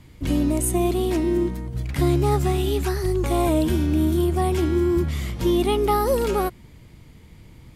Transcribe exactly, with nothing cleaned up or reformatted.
தினசரியும் கனவை வாங்க இனி இவளின் இரண்டாம்